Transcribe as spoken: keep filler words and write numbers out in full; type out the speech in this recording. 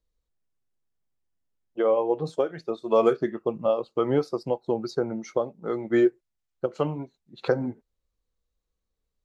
Ja, aber das freut mich, dass du da Löcher gefunden hast. Bei mir ist das noch so ein bisschen im Schwanken irgendwie. Ich habe schon, ich kenne